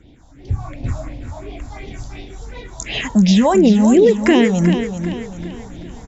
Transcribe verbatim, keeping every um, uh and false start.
джонни милый камин.